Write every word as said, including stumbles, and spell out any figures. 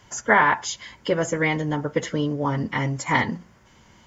scratch give us a random number between one and ten.